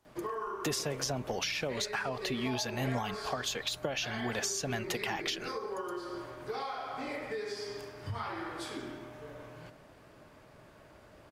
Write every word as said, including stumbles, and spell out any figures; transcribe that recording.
This example shows how to use an inline parser expression with a semantic action. In other words, God did this prior to.